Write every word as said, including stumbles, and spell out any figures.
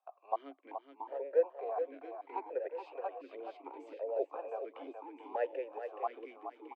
ꯃꯍꯪꯒꯟ ꯀꯌꯥ ꯍꯛꯅꯕ ꯏꯁꯤꯡ ꯃꯥꯏꯀꯩꯗ